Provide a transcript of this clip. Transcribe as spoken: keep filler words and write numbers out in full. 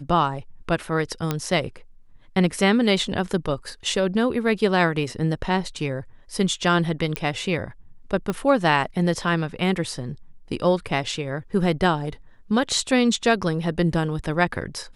by, but for its own sake. An examination of the books showed no irregularities in the past year since John had been cashier, but before that, in the time of Anderson, the old cashier, who had died, much strange juggling had been done with the records.